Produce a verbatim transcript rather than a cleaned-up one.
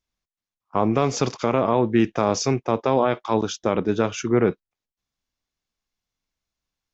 Андан сырткары ал бейтаасым татаал айкалыштарды жакшы көрөт.